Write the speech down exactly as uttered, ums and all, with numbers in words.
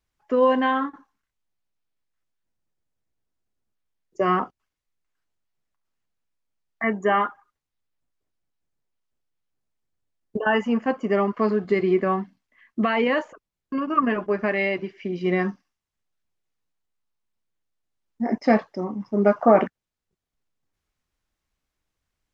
Tona, già, eh già. Dai, sì, infatti te l'ho un po' suggerito. Vai, adesso secondo te me lo puoi fare difficile. Eh, certo, sono d'accordo.